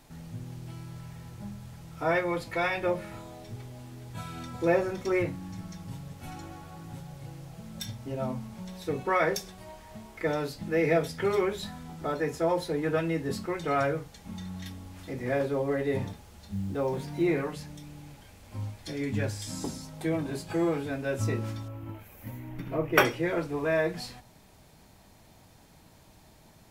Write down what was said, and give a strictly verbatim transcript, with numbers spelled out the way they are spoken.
I was kind of pleasantly, you know, surprised, because they have screws, but it's also, you don't need the screwdriver. It has already those ears, and you just turn the screws and that's it. Okay, here's the legs.